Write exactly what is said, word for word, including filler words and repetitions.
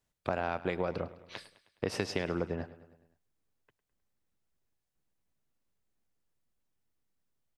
para Play cuatro. Ese sí me lo platiné.